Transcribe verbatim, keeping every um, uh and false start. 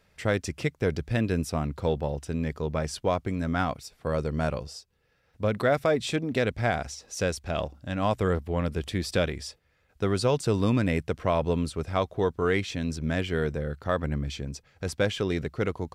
tried to kick their dependence on cobalt and nickel by swapping them out for other metals. But graphite shouldn't get a pass, says Pell, an author of one of the two studies. The results illuminate the problems with how corporations measure their carbon emissions, especially the critical